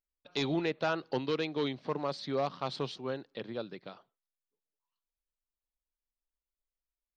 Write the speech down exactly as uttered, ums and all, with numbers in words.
egunetan ondorengo informazioa jaso zuen herrialdeka.